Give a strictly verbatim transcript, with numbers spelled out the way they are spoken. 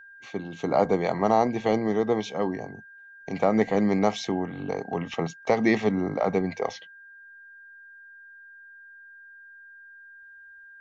في ال... في الادبي، اما انا عندي في علم الرياضه مش قوي يعني. انت عندك علم النفس وال... والفلسفه، بتاخدي ايه في الادب انت اصلا؟